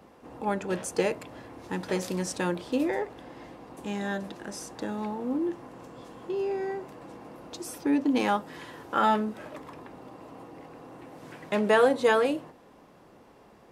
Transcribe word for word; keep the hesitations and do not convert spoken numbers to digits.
orange wood stick. I'm placing a stone here and a stone here, just through the nail. Um, and Bella Jelly